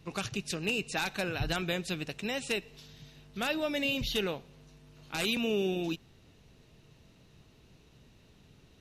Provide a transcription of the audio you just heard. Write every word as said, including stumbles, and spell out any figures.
כל כך קיצוני, צעק על אדם באמצע בית הכנסת? מה היו המניעים שלו? האם הוא